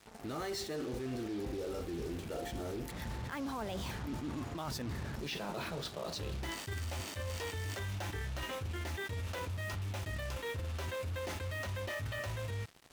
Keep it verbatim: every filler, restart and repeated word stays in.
Nice, gentle Vindaloo will be a lovely little introduction, I think. I'm Holly. M- Martin. We should have a house party.